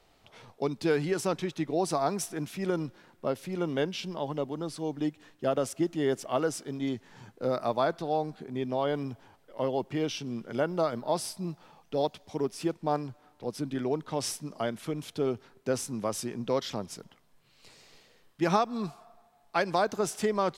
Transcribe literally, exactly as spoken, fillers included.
Und äh, hier ist natürlich die große Angst in vielen, bei vielen Menschen, auch in der Bundesrepublik, ja, das geht ja jetzt alles in die äh, Erweiterung, in die neuen europäischen Länder im Osten. Dort produziert man, dort sind die Lohnkosten ein Fünftel dessen, was sie in Deutschland sind. Wir haben ein weiteres Thema